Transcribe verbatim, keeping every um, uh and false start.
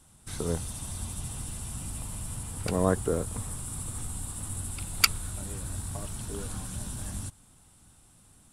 Actually, kind of like that.